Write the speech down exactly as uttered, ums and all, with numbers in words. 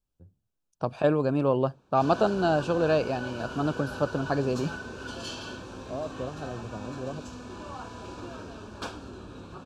طب حلو جميل والله، ده عامة شغل رايق يعني، اتمنى اكون استفدت من حاجة زي دي. اه بصراحه لو كان عندي راحه